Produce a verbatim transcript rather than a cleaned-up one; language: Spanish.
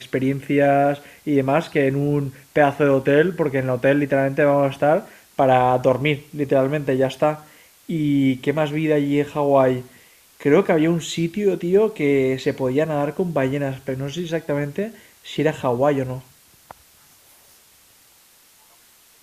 experiencias y demás que en un pedazo de hotel, porque en el hotel literalmente vamos a estar para dormir, literalmente, ya está. ¿Y qué más vida allí en Hawái? Creo que había un sitio, tío, que se podía nadar con ballenas, pero no sé exactamente si era Hawái o no.